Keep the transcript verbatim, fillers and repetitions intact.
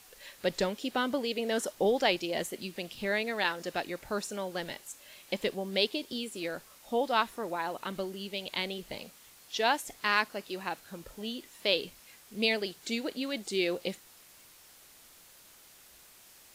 But don't keep on believing those old ideas that you've been carrying around about your personal limits. If it will make it easier, hold off for a while on believing anything. Just act like you have complete faith. Merely do what you would do if